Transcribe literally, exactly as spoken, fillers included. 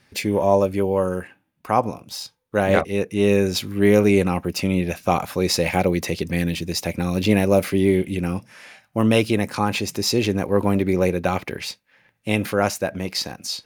to all of your problems, right? Yep. It is really an opportunity to thoughtfully say, how do we take advantage of this technology? And I love for you, you know, we're making a conscious decision that we're going to be late adopters. And for us, that makes sense.